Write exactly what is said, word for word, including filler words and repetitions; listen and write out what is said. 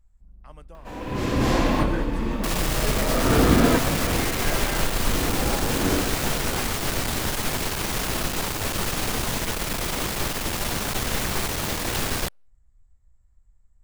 I'm a dog.